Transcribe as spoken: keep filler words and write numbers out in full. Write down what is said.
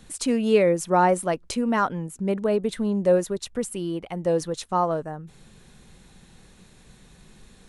These two years rise like two mountains midway between those which precede and those which follow them.